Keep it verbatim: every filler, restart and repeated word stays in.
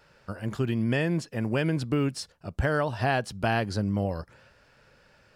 including men's and women's boots, apparel, hats, bags, and more.